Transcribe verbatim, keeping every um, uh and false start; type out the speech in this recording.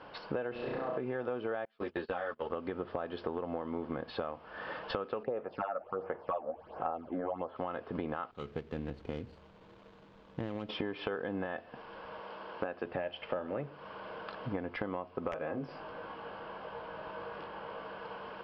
that are sticking off of here, those are actually desirable. They'll give the fly just a little more movement. So, so it's okay if it's not a perfect bubble. Um, you almost want it to be not perfect in this case. And once you're certain that that's attached firmly, you're going to trim off the butt ends.